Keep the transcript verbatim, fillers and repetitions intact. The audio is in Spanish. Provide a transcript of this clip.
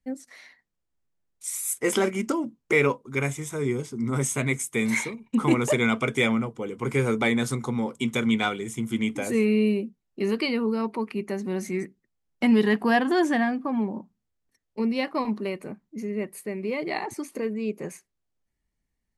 Es es larguito, pero gracias a Dios no es tan extenso como lo sería una partida de Monopoly, porque esas vainas son como interminables, infinitas. Sí, y eso que yo he jugado poquitas, pero sí, en mis recuerdos eran como un día completo. Y si se extendía ya sus tres días.